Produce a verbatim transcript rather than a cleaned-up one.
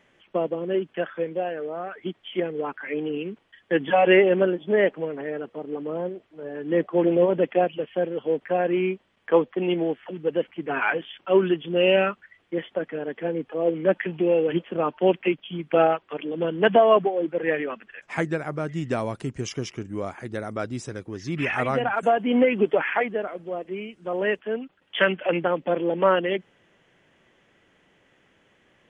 سوپابانەی کە خوێندایەوە هیچیان واقعی نین. جارێ ئێمە لجنەیەکمان هەیە لە پەرلەمان لێکۆڵینەوە دەکات لەسەر هۆکاری کەوتنی مووسڵ بەدەستی داعش. ئەو لجنەیە ئێستا کارەکانی تەواو نەکردووە و هیچ راپۆرتێکی بە پەرلەمان نەداوە بۆ ئەوی بڕیاریوا بدرێت. حەیدەر عەبادی داواکەی پێشکەش کردووە. حەیدەر عەبادی سەرۆکوەزیری عێراق. حەیدەر عەبادی نەیگوتووە. حەیدەر عەبادی دەڵێتن چەند ئەندام پەرلەمانێک